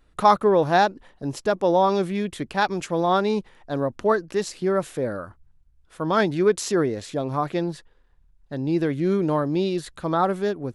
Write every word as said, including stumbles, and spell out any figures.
cockerel hat, and step along of you to Captain Trelawney and report this here affair. For mind you, it's serious, young Hawkins, and neither you nor me's come out of it with